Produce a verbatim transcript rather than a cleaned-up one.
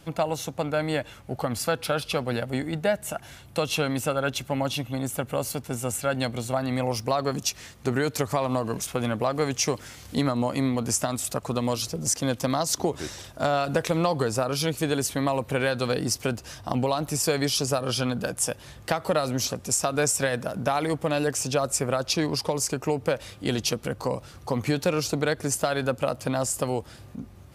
talasu pandemije u kojem sve češće oboljevaju i deca. To će mi sada reći pomoćnik ministra prosvete za srednje obrazovanje Miloš Blagojević. Dobro jutro, hvala mnogo gospodine Blagojeviću. Imamo, imamo distancu tako da možete da skinete masku. Dakle, mnogo je zaraženih. Vidjeli smo i malo pre redove ispred ambulanti, sve više zaražene dece. Kako razmišljate? Sada je sreda. Da li u ponedeljak se đaci vraćaju u školske klupe ili će preko kompjutera, što bi rekli stari, da prate nastavu?